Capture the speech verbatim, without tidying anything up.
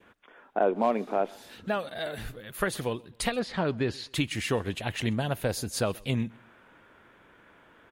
Uh, good morning, Pat. Now, uh, first of all, tell us how this teacher shortage actually manifests itself in